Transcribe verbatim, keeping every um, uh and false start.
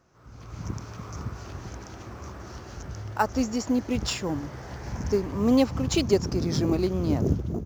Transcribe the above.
а ты здесь ни при чем. Ты мне включить детский режим или нет?